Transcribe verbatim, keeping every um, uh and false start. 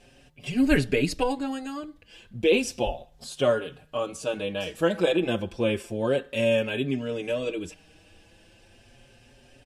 You know there's baseball going on? Baseball started on Sunday night. Frankly, I didn't have a play for it, and I didn't even really know that it was